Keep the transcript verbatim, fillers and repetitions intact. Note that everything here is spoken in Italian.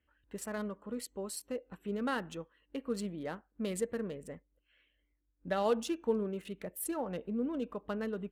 che saranno corrisposte a fine maggio e così via, mese per mese. Da oggi, con l'unificazione in un unico pannello di